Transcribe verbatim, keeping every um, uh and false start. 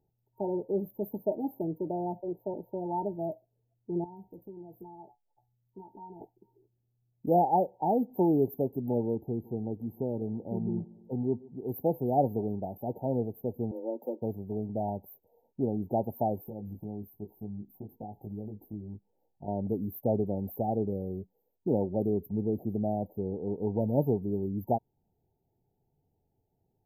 but it, it's just a fitness thing today, I think, for, for a lot of it. You know, the team was not, not on it. Yeah, I, I fully expected more rotation, like you said, and and, mm-hmm. and you're, especially out of the wingbacks. I kind of expected the rotate both of the wingbacks. You know, you've got the five subs, you can always switch them, switch back to the other team um, that you started on Saturday. You know, whether it's midway through the match or, or, or whenever, really, you've got